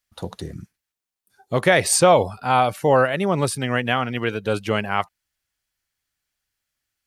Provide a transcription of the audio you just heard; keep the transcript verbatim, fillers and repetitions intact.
talk to him. Okay, so uh, for anyone listening right now and anybody that does join after,